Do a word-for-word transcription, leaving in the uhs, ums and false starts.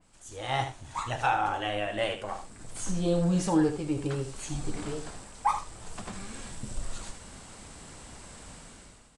Tiens, là, là, là, pas. Tiens, où ils sont là, tes bébés? Tiens, tes bébés.